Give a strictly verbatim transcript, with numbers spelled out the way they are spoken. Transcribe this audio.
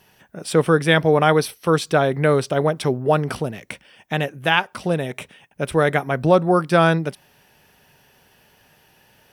So for example, when I was first diagnosed, I went to one clinic, and at that clinic, that's where I got my blood work done. That's